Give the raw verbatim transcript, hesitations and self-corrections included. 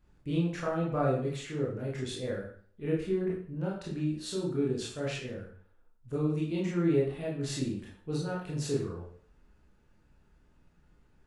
Being tried by a mixture of nitrous air, it appeared not to be so good as fresh air, though the injury it had received was not considerable.